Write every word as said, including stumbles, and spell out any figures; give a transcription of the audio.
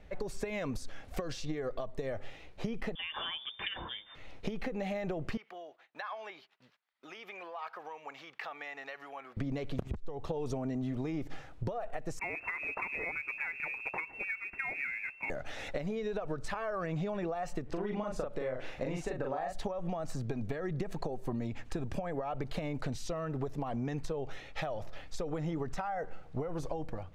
Michael Sam's first year up there, he could he couldn't handle people not only leaving the locker room when he'd come in and everyone would be naked, you just throw clothes on and you leave, but at the same and he ended up retiring. He only lasted three months up there, and he said the last twelve months has been very difficult for me to the point where I became concerned with my mental health. So when he retired, where was Oprah?